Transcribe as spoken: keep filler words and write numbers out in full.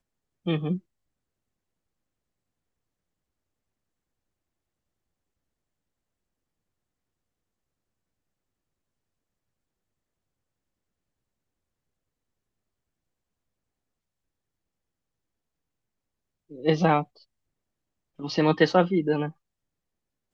Uhum. Exato. Pra você manter sua vida, né?